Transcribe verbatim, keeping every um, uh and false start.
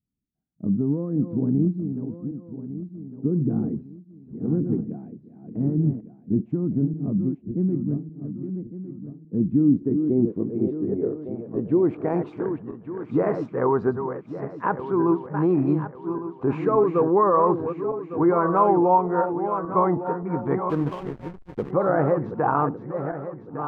Of the Roaring Twenties, good guys, terrific guys, and the children of the immigrant uh, Jews that came from Eastern Europe. The Jewish gangsters. Yes, there was an absolute need to show the world we are no longer going to be victims, to put our heads down.